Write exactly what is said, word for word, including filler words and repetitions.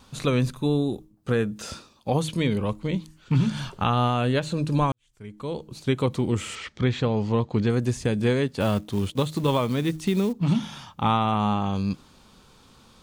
v Slovensku pred ôsmimi rokmi mm-hmm. a ja som tu mal striko. Striko tu už prišiel v roku deväťdesiatdeväť a tu už dostudoval medicínu uh-huh. a